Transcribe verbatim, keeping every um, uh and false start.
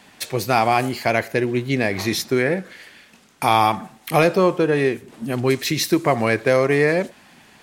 Poznávání charakterů lidí neexistuje, a, ale to tedy je můj přístup a moje teorie.